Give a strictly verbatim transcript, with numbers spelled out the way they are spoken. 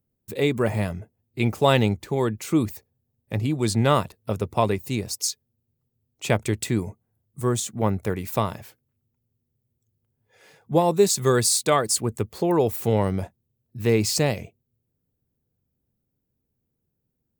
of Abraham, inclining toward truth, and he was not of the polytheists. Chapter two, verse one thirty-five. While this verse starts with the plural form, they say,